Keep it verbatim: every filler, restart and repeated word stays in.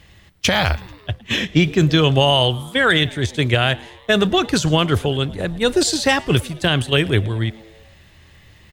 Chad. He can do them all. Very interesting guy. And the book is wonderful. And, you know, this has happened a few times lately where we